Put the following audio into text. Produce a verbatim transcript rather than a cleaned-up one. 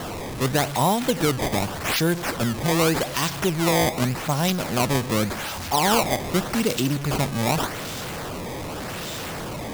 was that all the good stuff, shirts and pillows, Activewear, and fine leather goods, all at fifty to eighty percent more.